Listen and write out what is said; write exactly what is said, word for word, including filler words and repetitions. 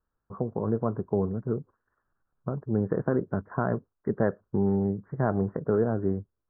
không có liên quan tới cồn các thứ. Đó, thì mình sẽ xác định là hai cái tệp um, khách hàng mình sẽ tới là gì.